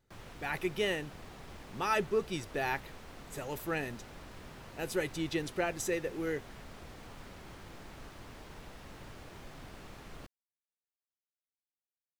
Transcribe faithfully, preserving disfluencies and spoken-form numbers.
Back again. MyBookie's back. Tell a friend. That's right, D J's proud to say that we're